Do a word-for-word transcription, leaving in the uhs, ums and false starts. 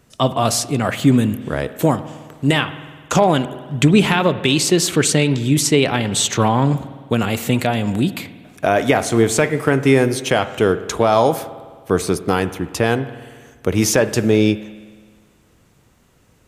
of us in our human right. form. Now, Colin, do we have a basis for saying you say I am strong when I think I am weak? Uh, yeah, so we have Second Corinthians chapter twelve, verses nine through ten. But he said to me,